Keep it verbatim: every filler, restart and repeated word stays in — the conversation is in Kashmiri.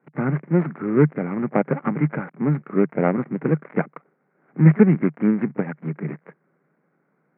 فرانس منٛز گٲڑۍ چلاونہٕ پتہٕ امریکاہس منٛز گٲڑۍ چلاونس متعلق شک مےٚ چھُنہٕ یقیٖن زِ بہٕ ہٮ۪کہٕ یہِ کٔرِتھ